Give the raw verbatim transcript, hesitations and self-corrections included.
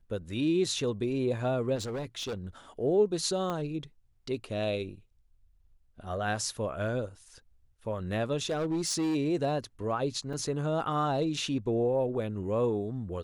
but these shall be her resurrection, all beside decay. Alas for earth, for never shall we see that brightness in her eye she bore when Rome was